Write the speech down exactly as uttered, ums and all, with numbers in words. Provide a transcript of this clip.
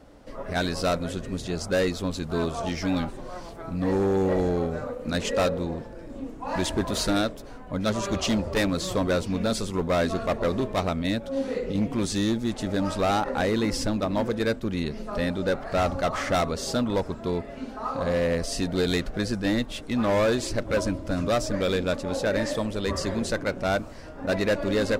realizado nos últimos dias dez, onze e doze de junho no na estado do Espírito Santo, onde nós discutimos temas sobre as mudanças globais e o papel do parlamento. Inclusive tivemos lá a eleição da nova diretoria, tendo o deputado capixaba Sandro Locutor é, sido eleito presidente, e nós, representando a Assembleia Legislativa Cearense, fomos eleitos segundo secretário da diretoria executiva.